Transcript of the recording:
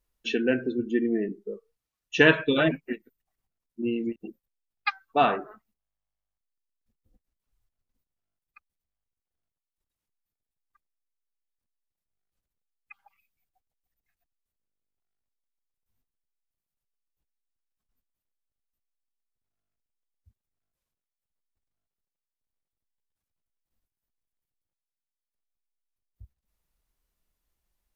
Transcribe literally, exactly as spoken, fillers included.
Eccellente suggerimento. Certo è che mi, mi- vai.